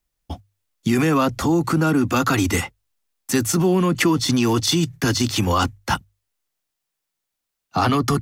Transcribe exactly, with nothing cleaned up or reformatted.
夢は遠くなるばかりで、絶望の境地に陥った時期もあった。あの時